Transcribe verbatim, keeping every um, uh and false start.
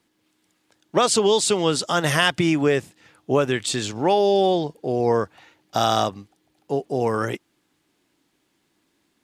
Russell Wilson was unhappy with whether it's his role or um, or, or